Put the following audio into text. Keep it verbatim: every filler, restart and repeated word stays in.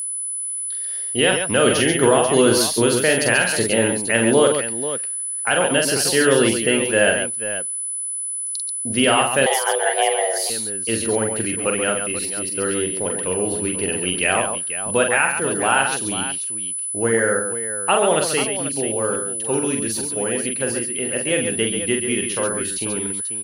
Yeah, no, Jimmy Garoppolo was, was fantastic. And, and look, I don't necessarily think that the offense under him is, is going to be putting up these, these thirty-eight point totals week in and week out. But after last week, where I don't want to say people were totally disappointed, because it, it, at the end of the day, you did beat a Chargers team